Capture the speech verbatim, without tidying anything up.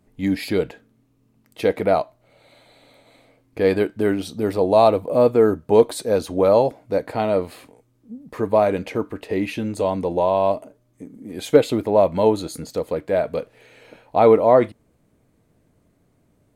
you should. Check it out. Okay, there, there's there's a lot of other books as well that kind of provide interpretations on the law, especially with the law of Moses and stuff like that. But I would argue